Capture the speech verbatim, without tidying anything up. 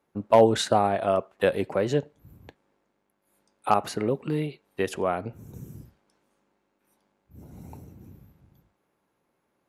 both sides of the equation? Absolutely, this one.